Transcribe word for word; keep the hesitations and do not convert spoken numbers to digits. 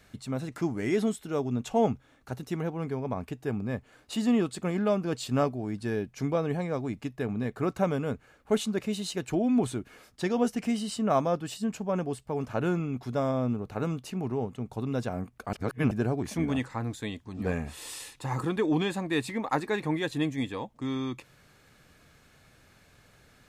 있지만 사실 그 외의 선수들하고는 처음 같은 팀을 해보는 경우가 많기 때문에 시즌이 어쨌거나 일 라운드가 지나고 이제 중반으로 향해 가고 있기 때문에 그렇다면은 훨씬 더 케이씨씨가 좋은 모습. 제가 봤을 때 케이씨씨는 아마도 시즌 초반의 모습하고는 다른 구단으로 다른 팀으로 좀 거듭나지 않을까 기대를 하고 있습니다. 충분히 가능성이 있군요. 네. 자, 그런데 오늘 상대 지금 아직까지 경기가 진행 중이죠. 그